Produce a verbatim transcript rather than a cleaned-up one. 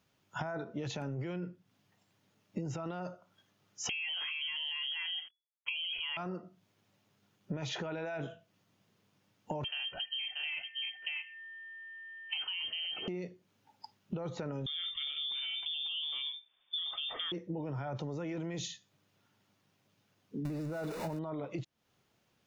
her geçen gün insanı meşgaleler ortaya dört sene önce bugün hayatımıza girmiş. Bizler onlarla iç